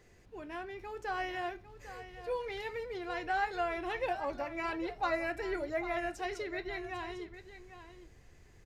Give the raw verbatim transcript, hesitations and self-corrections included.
หัวหน้าไม่เข้าใจอะช่วงนี้ไม่มีรายได้เลยถ้าเกิดออกจากงานนี้ไปจะอยู่ยังไงจะใช้ชีวิตยังไง